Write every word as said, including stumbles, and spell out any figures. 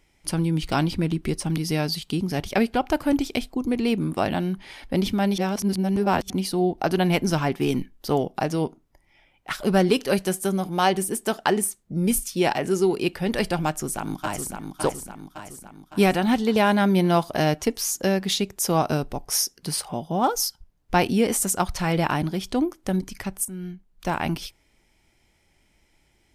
Jetzt haben die mich gar nicht mehr lieb, jetzt haben die sehr sich gegenseitig. Aber ich glaube, da könnte ich echt gut mit leben, weil dann, wenn ich mal nicht da ist, dann war ich nicht so, also dann hätten sie halt wen. So, also, ach, überlegt euch das doch nochmal, das ist doch alles Mist hier. Also so, ihr könnt euch doch mal zusammenreißen. zusammenreißen, so. zusammenreißen, zusammenreißen. Ja, dann hat Liliana mir noch äh, Tipps äh, geschickt zur äh, Box des Horrors. Bei ihr ist das auch Teil der Einrichtung, damit die Katzen da eigentlich